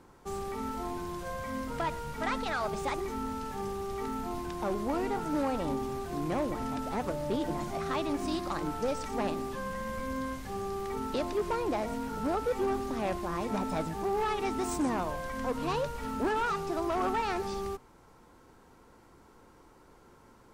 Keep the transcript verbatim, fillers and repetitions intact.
But, but I can't all of a sudden. A word of warning. No one has ever beaten us at hide-and-seek on this ranch. If you find us, we'll give you a firefly that's as bright as the snow. Okay? We're off to the lower ranch.